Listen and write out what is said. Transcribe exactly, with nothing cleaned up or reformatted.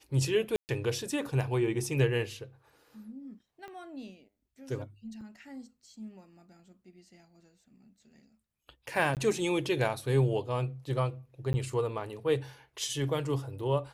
你其实对整个世界可能还会有一个新的认识，嗯，那么你就是说对吧？平常看新闻吗？比方说 B B C 啊或者什么之类的。看啊，就是因为这个啊，所以我刚就刚我跟你说的嘛，你会持续关注很多